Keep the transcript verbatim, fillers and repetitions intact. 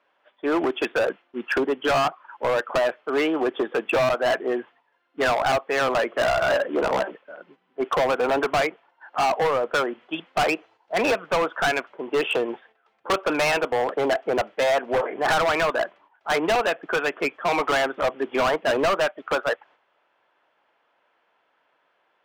two, which is a retruded jaw, or a class three, which is a jaw that is, you know, out there like, uh, you know, uh, they call it an underbite, uh, or a very deep bite. Any of those kind of conditions put the mandible in a, in a bad way. Now, how do I know that? I know that because I take tomograms of the joint. I know that because I